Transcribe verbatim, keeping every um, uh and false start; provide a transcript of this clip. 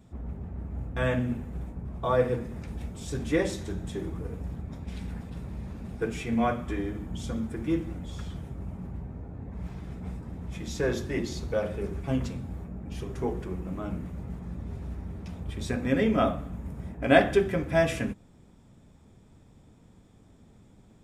And I had suggested to her that she might do some forgiveness. She says this about her painting, which she'll talk to in a moment. She sent me an email. An act of compassion